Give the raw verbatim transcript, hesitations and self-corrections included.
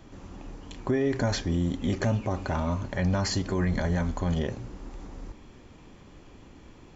Kuih kaswi, ikan bakar, and nasi goreng ayam kunyit.